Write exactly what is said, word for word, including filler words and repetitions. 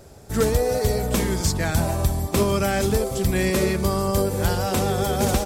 Grave to the sky, Lord, I lift your name on high.